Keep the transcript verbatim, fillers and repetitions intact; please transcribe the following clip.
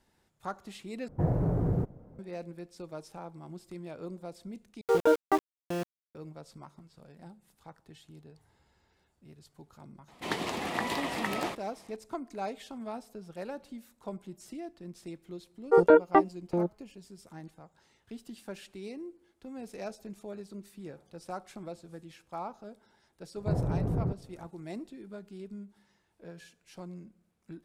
praktisch jedes werden wird sowas haben. Man muss dem ja irgendwas mitgeben, irgendwas machen soll. Ja? Praktisch jede, jedes Programm macht das. Wie funktioniert das? Jetzt kommt gleich schon was, das ist relativ kompliziert in C plus plus, aber rein syntaktisch ist es einfach. Richtig verstehen tun wir es erst in Vorlesung vier. Das sagt schon was über die Sprache, dass sowas Einfaches wie Argumente übergeben äh, schon